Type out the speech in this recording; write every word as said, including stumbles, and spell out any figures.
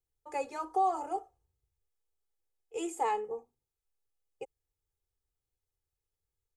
que yo corro y salgo.